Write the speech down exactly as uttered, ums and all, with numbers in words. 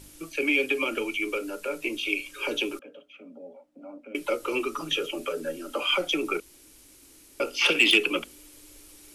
Semi and demand of Jimba, that in Chi, Hajunga Chimbo, Takunga conscious on Banana, the Hajunga. That's a legitimate.